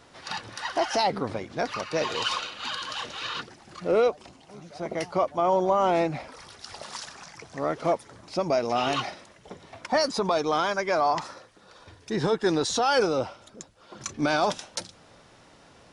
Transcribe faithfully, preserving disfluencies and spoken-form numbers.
That's aggravating. That's what that is. Oh, looks like I caught my own line. Or I caught somebody's line. Had somebody's line, I got off. He's hooked in the side of the mouth.